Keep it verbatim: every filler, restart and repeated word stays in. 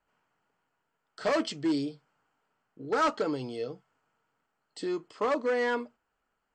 Coach B welcoming you to program